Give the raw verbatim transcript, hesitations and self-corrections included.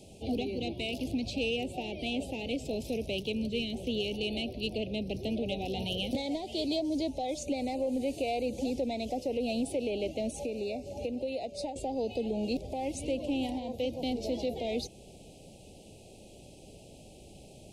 पूरा पूरा पैक, इसमें छः या सात हैं, ये सारे सौ सौ रुपए के। मुझे यहाँ से ये लेना है क्योंकि घर में बर्तन धोने वाला नहीं है। नैना के लिए मुझे पर्स लेना है, वो मुझे कह रही थी, तो मैंने कहा चलो यहीं से ले लेते हैं उसके लिए, लेकिन कोई अच्छा सा हो तो लूँगी। पर्स देखें यहाँ पे, इतने अच्छे अच्छे पर्स।